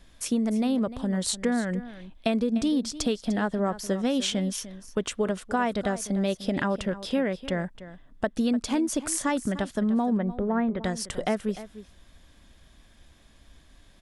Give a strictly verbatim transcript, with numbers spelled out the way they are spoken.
seen the name upon her stern, and indeed taken other observations which would have guided us in making out her character, but the intense excitement of the moment blinded us to everything.